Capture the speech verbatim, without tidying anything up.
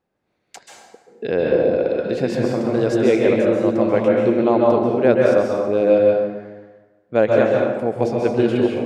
Eh, det känns som att nya steg hela tiden, att han verkligen är dominant och orädd, så att eh, verkligen hoppas att det blir så.